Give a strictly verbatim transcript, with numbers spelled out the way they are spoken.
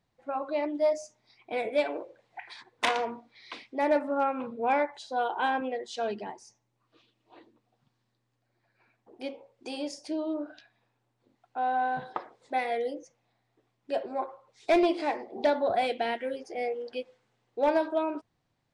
programmed this, and it didn't, um, none of them worked, so I'm going to show you guys. Get these two uh, batteries. Get one, any kind of double A batteries, and get one of them.